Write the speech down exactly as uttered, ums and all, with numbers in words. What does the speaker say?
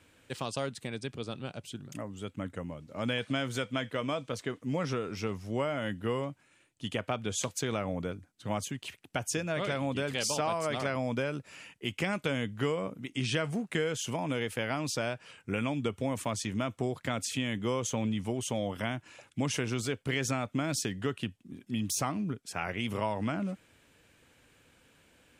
défenseur du Canadien présentement, absolument. Ah, vous êtes mal commode. Honnêtement, vous êtes mal commode parce que moi, je, je vois un gars qui est capable de sortir la rondelle. Tu comprends-tu? Qui patine avec ouais, la rondelle, qui bon sort patineur. avec la rondelle. Et quand un gars... Et j'avoue que souvent, on a référence à le nombre de points offensivement pour quantifier un gars, son niveau, son rang. Moi, je fais juste dire, présentement, c'est le gars qui, il me semble, ça arrive rarement, là,